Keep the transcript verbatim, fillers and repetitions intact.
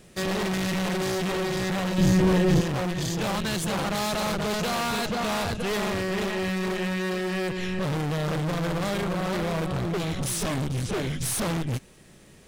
جان زهرا را کجا انداختی سانی سانی